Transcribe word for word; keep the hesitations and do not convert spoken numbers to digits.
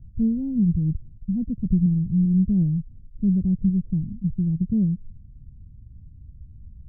For a while indeed, I had to copy my Latin in Braille, so that I could recite it with the other girls.